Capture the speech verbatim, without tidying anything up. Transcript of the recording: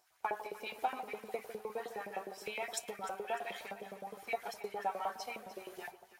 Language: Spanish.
Participan veinte clubes de Andalucía, Extremadura, Región de Murcia, Castilla-La Mancha y Melilla.